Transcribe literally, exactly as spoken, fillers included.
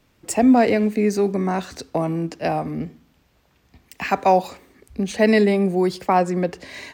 Dezember irgendwie so gemacht und ähm, habe auch ein Channeling, wo ich quasi mit